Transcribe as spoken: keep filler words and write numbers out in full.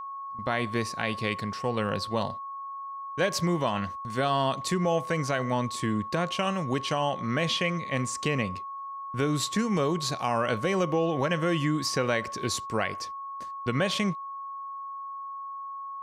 by this I K controller as well. Let's move on. There are two more things I want to touch on, which are meshing and skinning. Those two modes are available whenever you select a sprite. The meshing